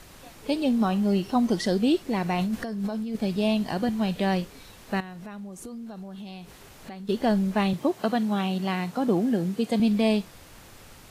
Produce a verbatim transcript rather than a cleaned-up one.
Thế nhưng mọi người không thực sự biết là bạn cần bao nhiêu thời gian ở bên ngoài trời, và vào mùa xuân và mùa hè, bạn chỉ cần vài phút ở bên ngoài là có đủ lượng vitamin D.